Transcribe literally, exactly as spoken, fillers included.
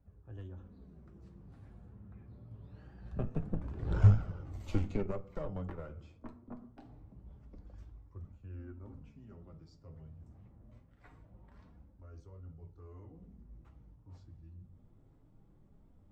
Ай-яй-яй. Tive que adaptar uma grade, porque não tinha uma desse tamanho. Mas olha o botão, consegui.